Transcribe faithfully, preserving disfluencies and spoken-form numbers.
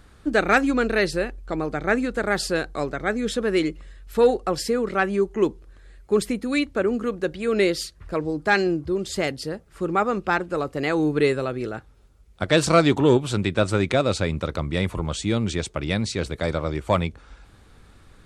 De Ràdio Manresa, com el de Ràdio Terrassa o el de Ràdio Sabadell, fou el seu radioclub, constituït per un grup de pioners que al voltant d'uns setze formaven part de l'Ateneu Obrer de la Vila. Aquests radioclubs, entitats dedicades a intercanviar informacions i experiències de caire radiofònic,